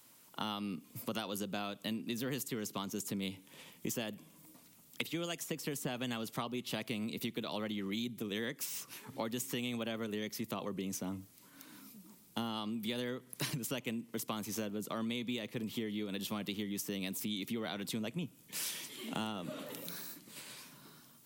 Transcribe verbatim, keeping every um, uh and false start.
um, what that was about. And these are his two responses to me. He said, if you were like six or seven, I was probably checking if you could already read the lyrics or just singing whatever lyrics you thought were being sung. Um, the other, the second response he said was, or maybe I couldn't hear you and I just wanted to hear you sing and see if you were out of tune like me. Um,